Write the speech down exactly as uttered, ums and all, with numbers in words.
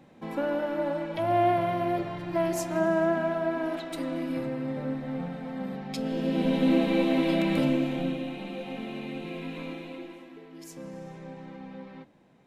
The endless word to you, deep